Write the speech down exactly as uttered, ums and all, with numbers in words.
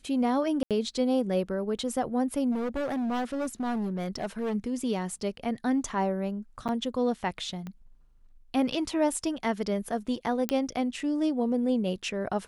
She now engaged in a labor which is at once a noble and marvelous monument of her enthusiastic and untiring conjugal affection, an interesting evidence of the elegant and truly womanly nature of